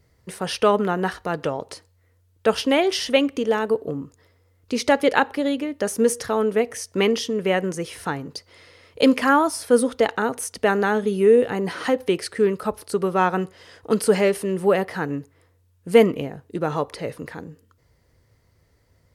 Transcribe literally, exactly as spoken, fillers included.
Ein verstorbener Nachbar dort. Doch schnell schwenkt die Lage um. Die Stadt wird abgeriegelt, das Misstrauen wächst, Menschen werden sich Feind. Im Chaos versucht der Arzt Bernard Rieu einen halbwegs kühlen Kopf zu bewahren und zu helfen, wo er kann. Wenn er überhaupt helfen kann.